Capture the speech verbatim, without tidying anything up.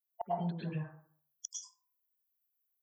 la pintura.